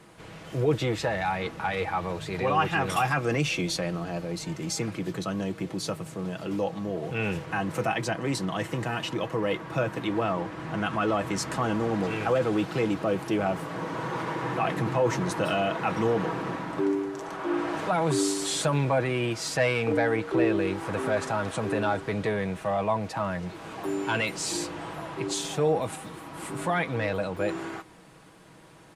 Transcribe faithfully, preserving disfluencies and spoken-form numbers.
Would you say I, I have O C D? Well, I have, I have an issue saying I have O C D simply because I know people suffer from it a lot more. Mm. And for that exact reason, I think I actually operate perfectly well and that my life is kind of normal. Mm. However, we clearly both do have like compulsions that are abnormal. That was somebody saying very clearly for the first time something I've been doing for a long time. And it's, it's sort of frightened me a little bit.